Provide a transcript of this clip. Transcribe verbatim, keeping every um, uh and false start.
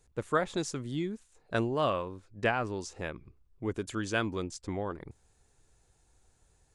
The freshness of youth and love dazzles him with its resemblance to morning.